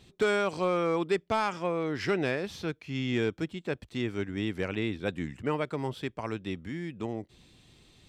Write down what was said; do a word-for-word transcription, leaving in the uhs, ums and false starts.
Euh, au départ euh, jeunesse qui euh, petit à petit évoluait vers les adultes. Mais on va commencer par le début, donc